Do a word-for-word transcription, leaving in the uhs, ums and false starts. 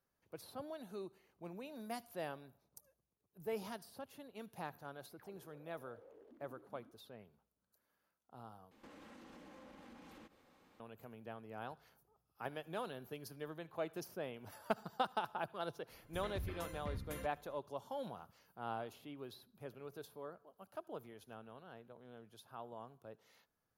but someone who, when we met them, they had such an impact on us that things were never, ever quite the same. Um, Nona coming down the aisle. I met Nona, and things have never been quite the same. I want to say, Nona, if you don't know, is going back to Oklahoma. Uh, she was has been with us for a couple of years now, Nona. I don't remember just how long, but